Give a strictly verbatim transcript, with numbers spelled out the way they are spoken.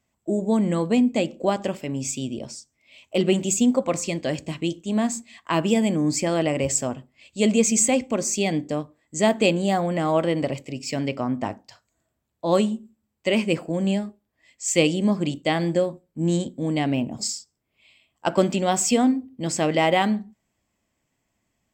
hubo noventa y cuatro femicidios. El veinticinco por ciento de estas víctimas había denunciado al agresor y el dieciséis por ciento ya tenía una orden de restricción de contacto. Hoy, tres de junio, seguimos gritando ni una menos. A continuación nos hablarán